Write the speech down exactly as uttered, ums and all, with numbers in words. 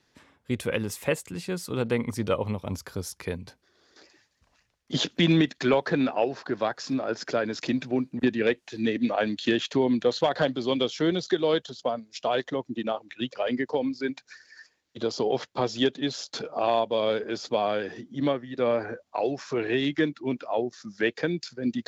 rituelles Festliches oder denken Sie da auch noch ans Christkind? Ich bin mit Glocken aufgewachsen. Als kleines Kind wohnten wir direkt neben einem Kirchturm. Das war kein besonders schönes Geläut. Es waren Stahlglocken, die nach dem Krieg reingekommen sind, wie das so oft passiert ist. Aber es war immer wieder aufregend und aufweckend, wenn die